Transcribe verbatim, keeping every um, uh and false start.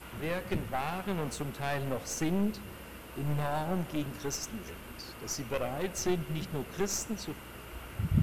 Werken waren und zum Teil noch sind, enorm gegen Christen sind. Dass sie bereit sind, nicht nur Christen zu